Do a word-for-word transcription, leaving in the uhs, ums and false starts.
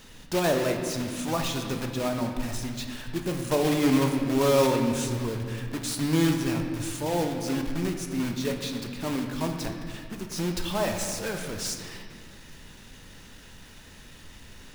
dilates and flushes the vaginal passage with a volume of whirling fluid which smooths out the folds and permits the injection to come in contact with its entire surface.